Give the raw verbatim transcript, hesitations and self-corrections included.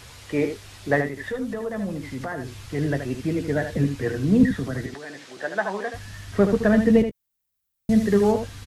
que la Dirección de Obra Municipal, que es la que tiene que dar el permiso para que puedan ejecutar las obras, fue justamente la que entregó